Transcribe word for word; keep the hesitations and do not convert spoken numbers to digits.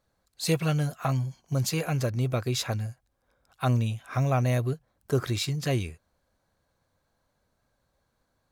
जेब्लानो आं मोनसे आनजादनि बागै सानो, आंनि हां लानायाबो गोख्रैसिन जायो।